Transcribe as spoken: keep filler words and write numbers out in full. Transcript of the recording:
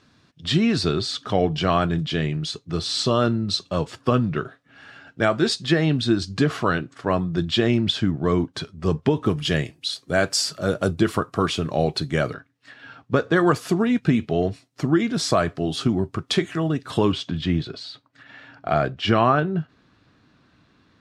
Jesus called John and James the sons of thunder. Now, this James is different from the James who wrote the book of James. That's a, a different person altogether. But there were three people, three disciples who were particularly close to Jesus. Uh, John,